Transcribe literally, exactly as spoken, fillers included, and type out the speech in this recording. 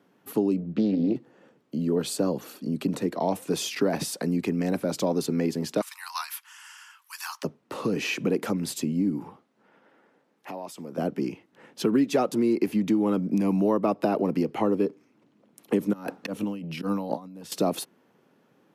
fully be yourself. You can take off the stress and you can manifest all this amazing stuff in your life without the push, but it comes to you. How awesome would that be? So reach out to me if you do want to know more about that, want to be a part of it. If not, definitely journal on this stuff.